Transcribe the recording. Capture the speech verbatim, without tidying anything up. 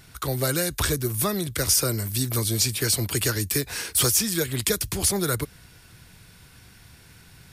qu'en Valais, près de vingt mille personnes vivent dans une situation de précarité, soit six virgule quatre pour cent de la population.